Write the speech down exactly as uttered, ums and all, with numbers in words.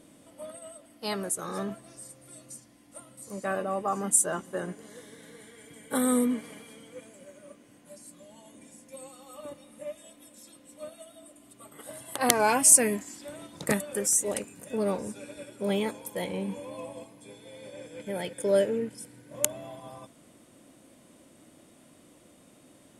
Amazon. I got it all by myself, and um I also got this like little lamp thing. It like glows.